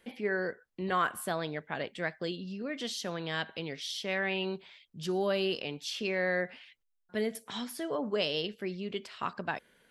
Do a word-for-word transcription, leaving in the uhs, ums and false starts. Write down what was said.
If you're not selling your product directly, you are just showing up and you're sharing joy and cheer. But it's also a way for you to talk about